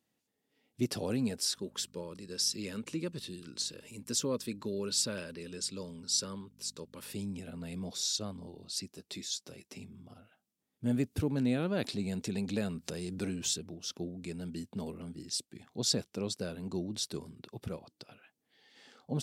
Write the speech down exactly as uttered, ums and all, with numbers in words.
Vi tar inget skogsbad i dess egentliga betydelse, inte så att vi går särdeles långsamt, stoppar fingrarna i mossan och sitter tysta i timmar. Men vi promenerar verkligen till en glänta i Bruseboskogen en bit norr om Visby och sätter oss där en god stund och pratar. Om